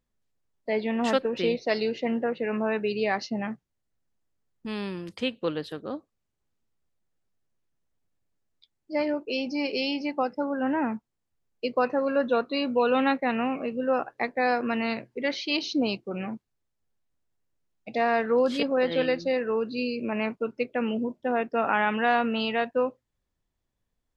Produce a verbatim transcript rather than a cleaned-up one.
তাই জন্য হয়তো সত্যি। সেই সলিউশনটাও সেরকম ভাবে বেরিয়ে আসে না। হুম, ঠিক বলেছো গো। যাই হোক, এই যে এই যে কথাগুলো না, এই কথাগুলো যতই বলো না কেন, এগুলো একটা মানে এটা শেষ নেই কোনো। এটা রোজই হয়ে সেটাই। চলেছে, রোজই, মানে প্রত্যেকটা মুহূর্তে হয়তো। আর আমরা মেয়েরা তো